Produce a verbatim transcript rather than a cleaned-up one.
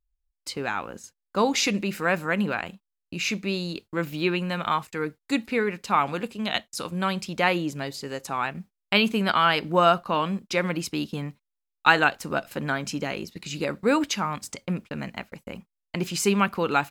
two hours. Goals shouldn't be forever anyway. You should be reviewing them after a good period of time. We're looking at sort of ninety days most of the time. Anything that I work on, generally speaking, I like to work for ninety days because you get a real chance to implement everything. And if you see my Quarter Life